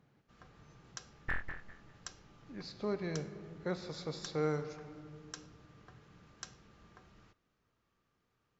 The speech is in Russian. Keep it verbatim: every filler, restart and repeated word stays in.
История СССР.